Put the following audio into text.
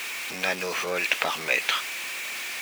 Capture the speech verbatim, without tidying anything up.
nanovolts par mètre.